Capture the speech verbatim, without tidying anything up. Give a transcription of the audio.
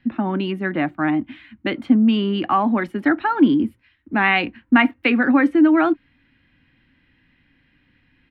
Ponies are different. But to me, all horses are ponies. My my favorite horse in the world